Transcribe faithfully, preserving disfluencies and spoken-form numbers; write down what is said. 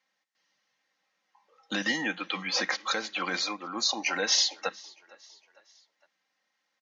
Les lignes d'autobus express du réseau de Los Angeles sont à